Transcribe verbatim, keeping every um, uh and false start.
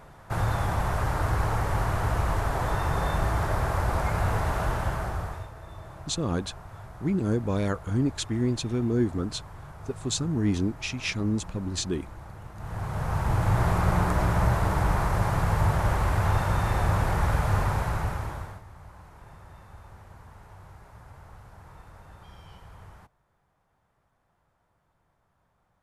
Besides, we know by our own experience of her movements that for some reason she shuns publicity.